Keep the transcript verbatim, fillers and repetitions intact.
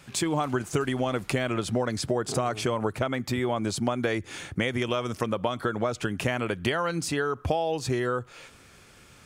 two hundred thirty-one of Canada's morning sports talk show, and we're coming to you on this Monday, May the eleventh, from the bunker in Western Canada. Darren's here, Paul's here.